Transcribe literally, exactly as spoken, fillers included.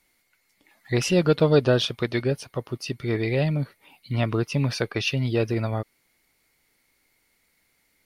Россия готова и дальше продвигаться по пути проверяемых и необратимых сокращений ядерного оружия.